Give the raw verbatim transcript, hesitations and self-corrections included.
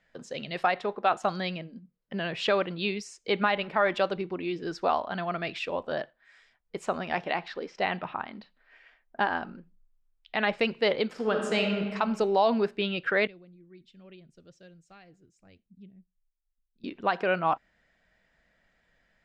And if I talk about something and, and you know, show it in use, it might encourage other people to use it as well. And I want to make sure that it's something I could actually stand behind. Um, and I think that influencing comes along with being a creator when you reach an audience of a certain size. It's like, you know, you like it or not.